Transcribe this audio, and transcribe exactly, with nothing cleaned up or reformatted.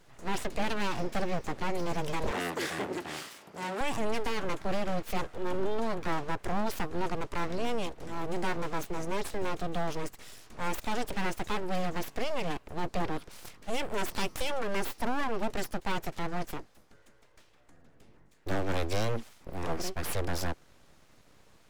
Наша первое интервью по камере для нас. Вы недавно курируете много вопросов, много направлений, недавно вас назначили на эту должность. Скажите, пожалуйста, как вы ее восприняли, во-первых, и с каким настроем вы приступаете к работе? Добрый день, Добрый. Спасибо за